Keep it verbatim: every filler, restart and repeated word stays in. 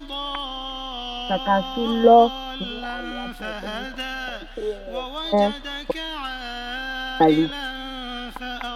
takasulo